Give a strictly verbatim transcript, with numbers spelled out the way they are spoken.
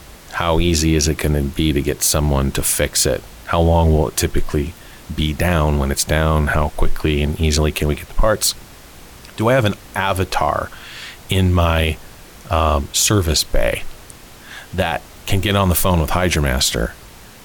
How easy is it going to be to get someone to fix it? How long will it typically be down when it's down? How quickly and easily can we get the parts? Do I have an avatar in my um, service bay that can get on the phone with HydroMaster